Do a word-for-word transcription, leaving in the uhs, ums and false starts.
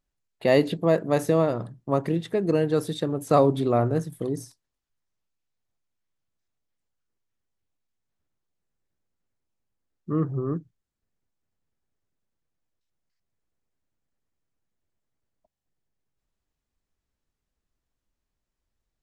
Que aí, tipo, vai, vai ser uma, uma crítica grande ao sistema de saúde lá, né? Se for isso. Uhum.